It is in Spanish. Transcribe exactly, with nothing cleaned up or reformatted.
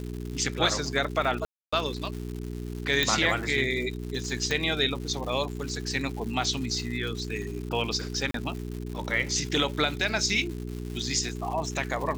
y se puede claro. sesgar para los lados, ¿no? Que decía vale, vale, que sí. el sexenio de López Obrador fue el sexenio con más homicidios de todos los sexenios, ¿no? Ok. Si te lo plantean así, pues dices, no, está cabrón.